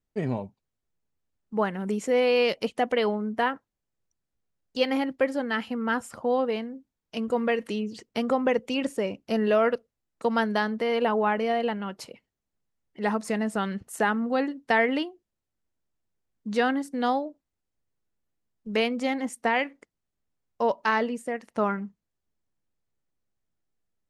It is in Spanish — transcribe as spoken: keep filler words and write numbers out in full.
Mismo. Bueno, dice esta pregunta, ¿quién es el personaje más joven en convertir- en convertirse en Lord Comandante de la Guardia de la Noche? Las opciones son Samuel Tarly, Jon Snow, Benjen Stark o Alistair Thorne.